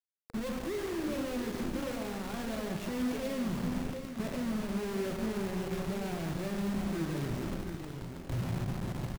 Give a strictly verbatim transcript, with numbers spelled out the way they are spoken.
وكلما اجتمع على شيء فإنه يكون إضافا إليه.